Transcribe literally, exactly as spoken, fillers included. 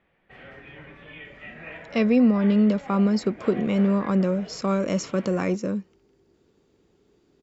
Every morning the farmers would put manure on the soil as fertiliser.